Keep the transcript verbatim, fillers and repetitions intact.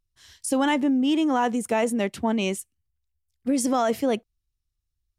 So when I've been meeting a lot of these guys in their twenties, first of all, I feel like